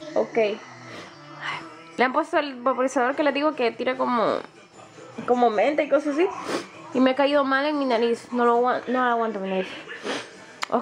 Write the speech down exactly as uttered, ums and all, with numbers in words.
Ok. Le han puesto el vaporizador que les digo que tira como, como menta y cosas así. Y me ha caído mal en mi nariz. No lo aguanto, no aguanto mi nariz.